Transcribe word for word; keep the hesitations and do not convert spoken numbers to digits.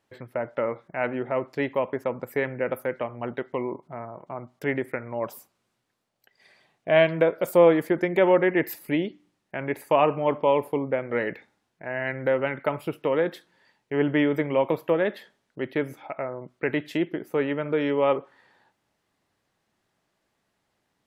factor, as you have three copies of the same data set on multiple uh, on three different nodes. And uh, so if you think about it, it's free and it's far more powerful than RAID. And uh, when it comes to storage, you will be using local storage, which is uh, pretty cheap. So even though you are